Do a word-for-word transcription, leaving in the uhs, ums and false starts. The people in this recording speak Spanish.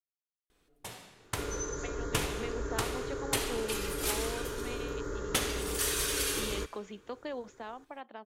Pero me, me gustaba mucho como su uniforme y, y el cosito que usaban para